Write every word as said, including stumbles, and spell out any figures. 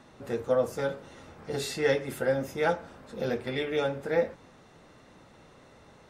De conocer es si hay diferencia, el equilibrio entre